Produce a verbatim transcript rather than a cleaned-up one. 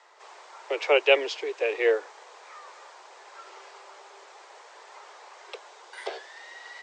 I'm going to try to demonstrate that here.